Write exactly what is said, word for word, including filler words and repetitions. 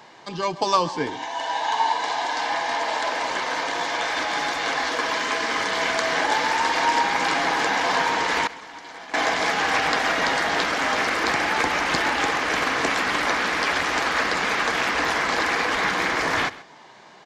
Alejandro Pelosi.